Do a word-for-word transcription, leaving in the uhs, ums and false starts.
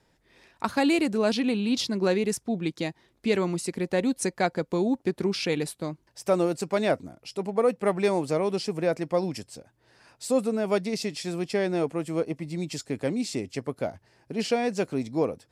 О холере доложили лично главе республики, первому секретарю ЦК КПУ Петру Шелесту. Становится понятно, что побороть проблему в зародыше вряд ли получится. Созданная в Одессе чрезвычайная противоэпидемическая комиссия ЧПК решает закрыть город.